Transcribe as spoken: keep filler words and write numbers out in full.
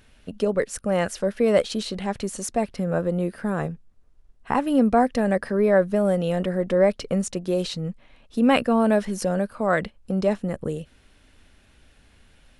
Gilbert's glance for fear that she should have to suspect him of a new crime. Having embarked on a career of villainy under her direct instigation, he might go on of his own accord, indefinitely.